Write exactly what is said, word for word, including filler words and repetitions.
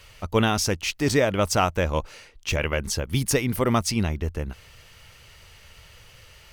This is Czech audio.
a koná se dvacátého čtvrtého července. Více informací najdete na